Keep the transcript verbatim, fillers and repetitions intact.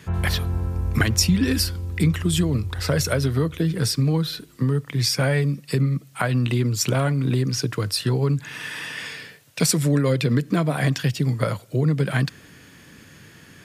Also mein Ziel ist Inklusion. Das heißt also wirklich, es muss möglich sein, in allen Lebenslagen, Lebenssituationen, dass sowohl Leute mit einer Beeinträchtigung als auch ohne Beeinträchtigung